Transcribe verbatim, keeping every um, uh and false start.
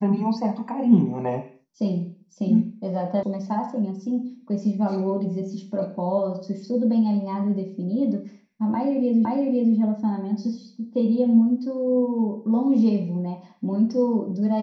também um certo carinho, né? Sim, sim, exatamente. Começassem assim, com esses valores, esses propósitos, tudo bem alinhado e definido, a maioria, a maioria dos relacionamentos teria muito longevo, né? Muito duraria.